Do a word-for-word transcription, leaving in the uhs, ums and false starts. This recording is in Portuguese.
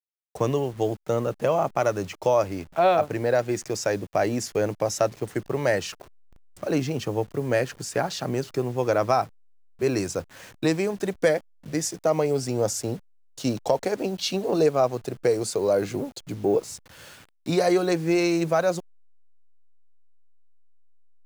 Quando, voltando até a parada de corre, ah. a primeira vez que eu saí do país foi ano passado que eu fui pro México. Falei, gente, eu vou pro México, você acha mesmo que eu não vou gravar? Beleza. Levei um tripé desse tamanhozinho assim, que qualquer ventinho eu levava o tripé e o celular junto, de boas. E aí eu levei várias